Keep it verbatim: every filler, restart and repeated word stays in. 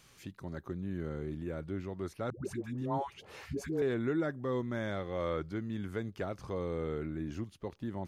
fille qu'on a connue euh, il y a deux jours de cela. C'était dimanche. C'était le Lac Baomer euh, deux mille vingt-quatre, euh, les joutes sportives en